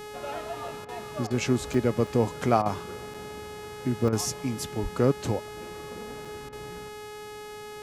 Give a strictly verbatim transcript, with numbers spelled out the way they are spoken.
Dieser Schuss geht aber doch klar übers Innsbrucker Tor.